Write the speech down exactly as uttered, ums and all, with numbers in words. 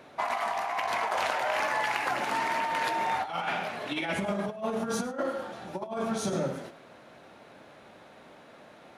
Alright, you guys want a volley for serve? Volley for serve.